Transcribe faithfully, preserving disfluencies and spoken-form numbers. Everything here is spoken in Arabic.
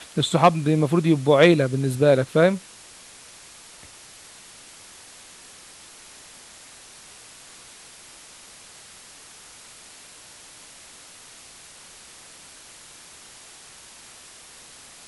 الصحاب دي المفروض يبقوا عيلة بالنسبة لك، فاهم؟